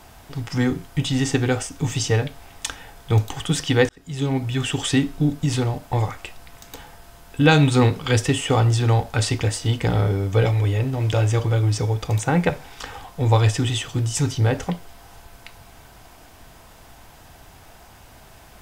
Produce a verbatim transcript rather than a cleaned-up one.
vous pouvez utiliser ces valeurs officielles. Donc pour tout ce qui va être isolant biosourcé ou isolant en vrac. Là, nous allons rester sur un isolant assez classique, hein, valeur moyenne, lambda zéro virgule zéro trente-cinq. On va rester aussi sur dix centimètres.